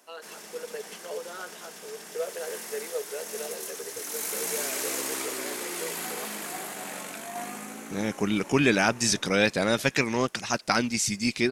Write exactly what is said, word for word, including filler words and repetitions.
كل ما بيسمعوا ده حتى بتبقى من حاجات غريبة بجد. لا لا اللعبة دي كانت كل كل الالعاب دي ذكريات. يعني انا فاكر ان هو كان حتى عندي سي دي كده